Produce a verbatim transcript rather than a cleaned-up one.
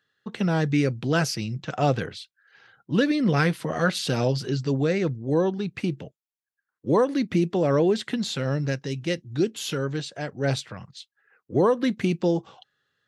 How can I be a blessing to others? Living life for ourselves is the way of worldly people. Worldly people are always concerned that they get good service at restaurants. Worldly people